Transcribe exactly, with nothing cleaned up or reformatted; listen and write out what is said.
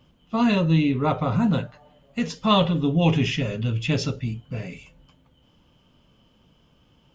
Via the Rappahannock, it's part of the watershed of Chesapeake Bay.